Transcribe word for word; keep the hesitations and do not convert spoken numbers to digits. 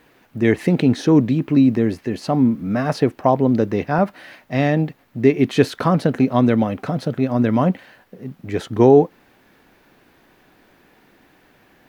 They're thinking so deeply. There's there's some massive problem that they have, and they, it's just constantly on their mind, constantly on their mind. Just go